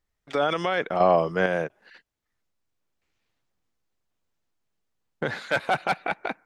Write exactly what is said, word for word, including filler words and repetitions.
Dynamite? Oh man.